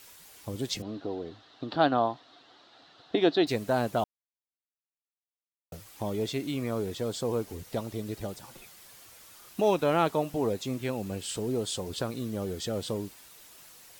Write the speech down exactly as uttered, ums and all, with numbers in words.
我就请问各位，你看哦，一个最简单的道理，好，有些疫苗有些受惠股当天就跳涨停。莫德纳公布了今天我们所有手上疫苗有效的收